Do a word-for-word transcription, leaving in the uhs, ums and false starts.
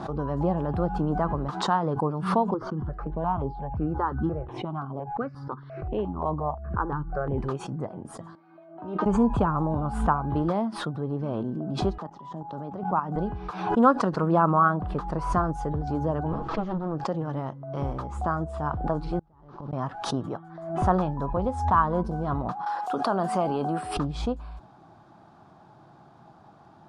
dove avviare la tua attività commerciale con un focus in particolare sull'attività direzionale, questo è il luogo adatto alle tue esigenze. Vi presentiamo uno stabile su due livelli di circa trecento metri quadri, inoltre troviamo anche tre stanze da utilizzare come ufficio ed un'ulteriore eh, stanza da utilizzare come archivio. Salendo poi le scale troviamo tutta una serie di uffici